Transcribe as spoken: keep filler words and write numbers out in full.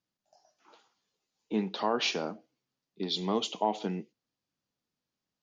Intarsia is most often